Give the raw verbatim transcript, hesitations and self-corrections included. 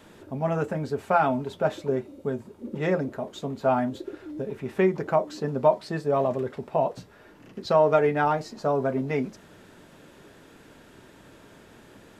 And one of the things I've found, especially with yearling cocks sometimes, that if you feed the cocks in the boxes, they all have a little pot, it's all very nice, it's all very neat.